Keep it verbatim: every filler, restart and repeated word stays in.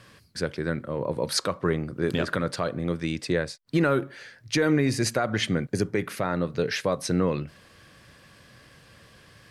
Exactly, then of, of scuppering, the, yep. this kind of tightening of the E T S. You know, Germany's establishment is a big fan of the Schwarze Null.